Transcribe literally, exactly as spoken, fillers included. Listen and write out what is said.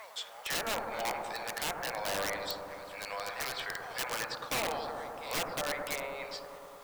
General warmth in the continental areas in the northern hemisphere. And when it's cold, blood gains,